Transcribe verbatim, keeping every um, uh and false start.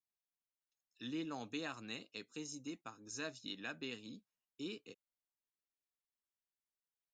L'Élan béarnais est présidé par Xavier Labeyrie et est